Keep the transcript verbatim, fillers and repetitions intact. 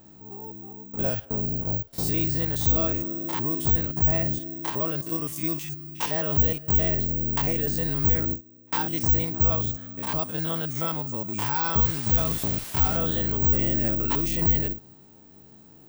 Look, seeds in the soil, roots in the past, rolling through the future, shadows they cast, haters in the mirror, objects seem close, they puffing on the drummer, but we high on the dose. Autos in the wind, evolution in the